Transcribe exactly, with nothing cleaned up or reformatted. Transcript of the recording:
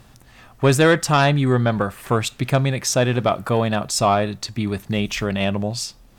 Was there a time you remember first becoming excited about going outside to be with nature and animals?